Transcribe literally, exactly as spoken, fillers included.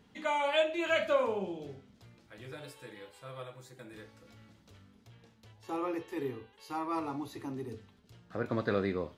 Música en directo. Ayuda al estéreo, salva la música en directo. Salva el estéreo, salva la música en directo. A ver cómo te lo digo.